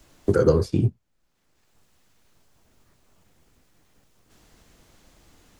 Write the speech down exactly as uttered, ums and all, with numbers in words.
的东西。